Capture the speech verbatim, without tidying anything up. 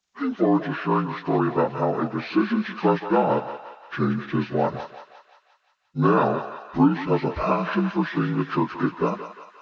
Looking forward to sharing a story about how a decision to trust God changed his life. Now, Bruce has a passion for seeing the church get better.